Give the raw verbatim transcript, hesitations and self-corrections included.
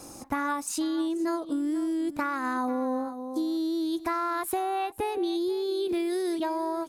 私の歌を聴かせてみるよ。